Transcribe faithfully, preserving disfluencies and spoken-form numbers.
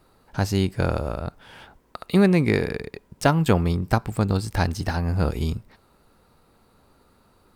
他是一个，因为那个张炯明大部分都是弹吉他跟和音，